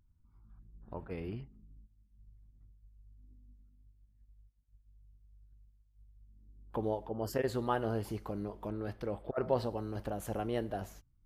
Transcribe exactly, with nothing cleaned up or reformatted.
Ok. Como, como seres humanos decís, con, nu- con nuestros cuerpos o con nuestras herramientas.